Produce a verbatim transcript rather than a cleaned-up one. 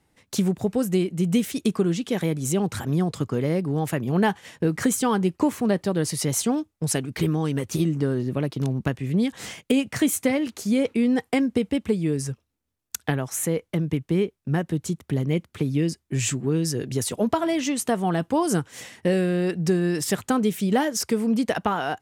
qui vous propose des, des défis écologiques à réaliser entre amis, entre collègues ou en famille. On a euh, Christian, un des cofondateurs de l'association. On salue Clément et Mathilde, euh, voilà, qui n'ont pas pu venir. Et Christelle, qui est une M P P playeuse. Alors, c'est M P P, ma petite planète playeuse, joueuse, bien sûr. On parlait juste avant la pause euh, de certains défis. Là, ce que vous me dites, à part,